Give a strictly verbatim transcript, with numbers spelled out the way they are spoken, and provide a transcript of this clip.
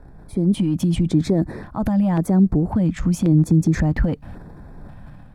选举继续执政，澳大利亚将不会出现经济衰退。